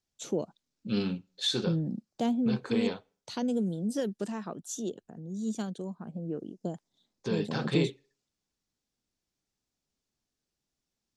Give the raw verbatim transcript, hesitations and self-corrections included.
错。嗯，是的。嗯，但是那可以啊。他那个名字不太好记，反正印象中好像有一个。对，他可以。